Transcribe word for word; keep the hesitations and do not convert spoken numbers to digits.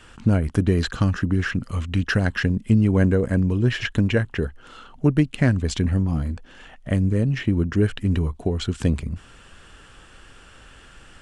Tonight, the day's contribution of detraction, innuendo, and malicious conjecture would be canvassed in her mind, and then she would drift into a course of thinking.